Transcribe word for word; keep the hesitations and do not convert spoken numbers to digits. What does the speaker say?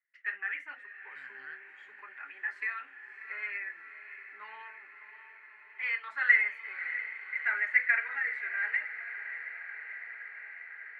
externalizan su, su, su contaminación, eh, no, eh, no se les eh, establece cargos adicionales.